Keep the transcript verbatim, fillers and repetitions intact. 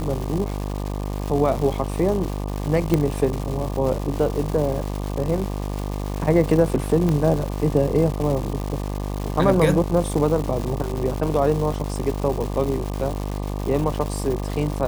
ممدوح هو هو حرفيا نجم الفيلم. هو هو ادى ادى فاهم حاجه كده في الفيلم. لا لا ايه ده، ايه يا محمد ممدوح ده؟ انا محمد بجد ممدوح نفسه بدل بعد ما كانوا بيعتمدوا عليه ان هو شخص جته وبلطجي وبتاع، يا اما شخص تخين ف